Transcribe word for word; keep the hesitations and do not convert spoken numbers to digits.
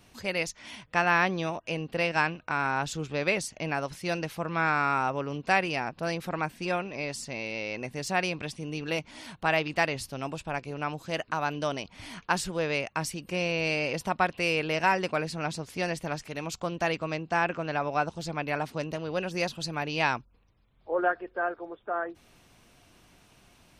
mujeres cada año entregan a sus bebés en adopción de forma voluntaria. Toda información es eh, necesaria e imprescindible para evitar esto, ¿no? Pues para que una mujer abandone a su bebé. Así que esta parte legal de cuáles son las opciones te las queremos contar y comentar con el abogado José María Lafuente. Muy buenos días, José María. Hola, ¿qué tal? ¿Cómo estáis?